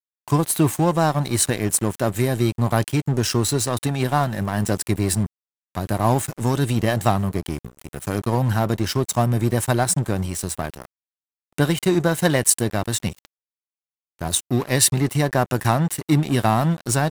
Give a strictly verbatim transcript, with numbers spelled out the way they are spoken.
Kurz zuvor waren Israels Luftabwehr wegen Raketenbeschusses aus dem Iran im Einsatz gewesen. Bald darauf wurde wieder Entwarnung gegeben. Die Bevölkerung habe die Schutzräume wieder verlassen können, hieß es weiter. Berichte über Verletzte gab es nicht. Das U S-Militär gab bekannt, im Iran sei